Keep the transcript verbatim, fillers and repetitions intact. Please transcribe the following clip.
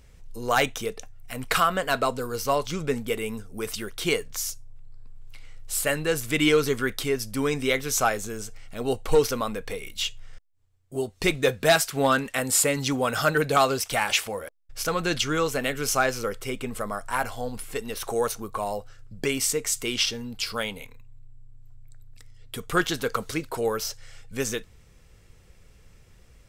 like it, and comment about the results you've been getting with your kids. Send us videos of your kids doing the exercises and we'll post them on the page. We'll pick the best one and send you one hundred dollars cash for it. Some of the drills and exercises are taken from our at-home fitness course we call Basic Station Training. To purchase the complete course, visit